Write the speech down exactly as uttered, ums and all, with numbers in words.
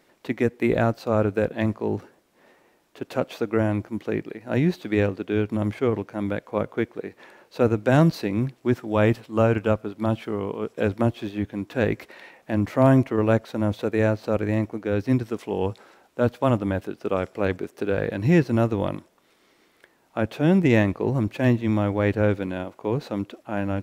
to get the outside of that ankle to touch the ground completely. I used to be able to do it, and I'm sure it'll come back quite quickly. So the bouncing with weight loaded up as much or as much as you can take, and trying to relax enough so the outside of the ankle goes into the floor, that's one of the methods that I played with today. And here's another one. I turn the ankle, I'm changing my weight over now, of course, I'm t and I